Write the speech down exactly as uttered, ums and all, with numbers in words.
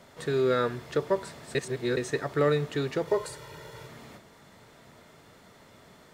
to um, Dropbox. It's uploading to Dropbox.